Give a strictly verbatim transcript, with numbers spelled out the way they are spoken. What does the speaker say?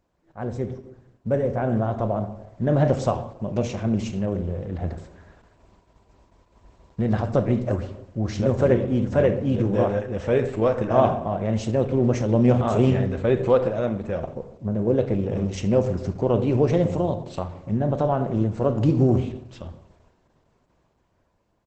على صدره، بدا يتعامل معاه طبعا، انما هدف صعب، ما اقدرش احمل الشناوي الهدف لان حطها بعيد قوي، والشناوي فرد ايده فرد ايده وراح. ده فرد في وقت الالم. اه اه يعني الشناوي طوله ما شاء الله مية وواحد وتسعين. اه يعني ده فرد في وقت الالم بتاعه. ما انا بقول لك الشناوي في الكره دي هو شال انفراد، صح، انما طبعا الانفراد جه جول، صح.